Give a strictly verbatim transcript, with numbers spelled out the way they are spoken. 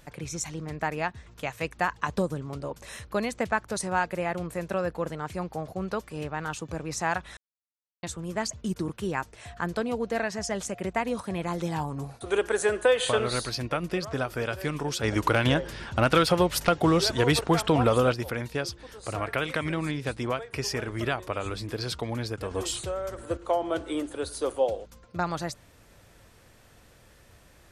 la crisis alimentaria que afecta a todo el mundo. Con este pacto se va a crear un centro de coordinación conjunto que van a supervisar Naciones Unidas y Turquía. Antonio Guterres es el secretario general de la ONU. Para los representantes de la Federación Rusa y de Ucrania han atravesado obstáculos y habéis puesto a un lado las diferencias para marcar el camino a una iniciativa que servirá para los intereses comunes de todos. Vamos a